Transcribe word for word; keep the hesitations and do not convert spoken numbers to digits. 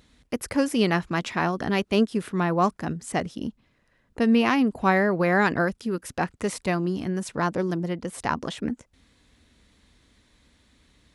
"It's cozy enough, my child, and I thank you for my welcome," said he. "But may I inquire where on earth you expect to stow me in this rather limited establishment?"